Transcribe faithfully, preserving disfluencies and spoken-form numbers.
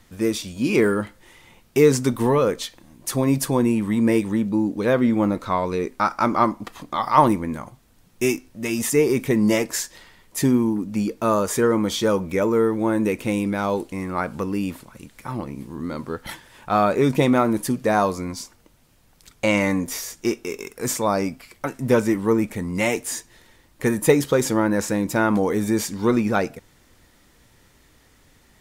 this year is The Grudge. twenty twenty remake, reboot, whatever you want to call it. I, I'm, I'm, I don't even know. It. They say it connects to the uh, Sarah Michelle Gellar one that came out in, I believe, like I don't even remember. Uh, it came out in the two thousands, and it, it, it's like, does it really connect? Because it takes place around that same time, or is this really like